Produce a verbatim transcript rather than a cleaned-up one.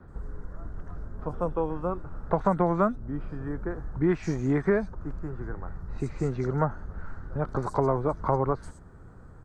to'qson to'qqizdan to'qson to'qqizdan besh yuz ikki besh yuz ikki sakson yigirma sakson yigirma. Ne qiziqqanlar bo'lsa xabarlashib